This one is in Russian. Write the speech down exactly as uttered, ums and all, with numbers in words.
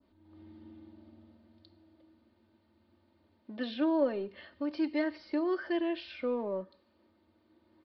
джой у тебя все хорошо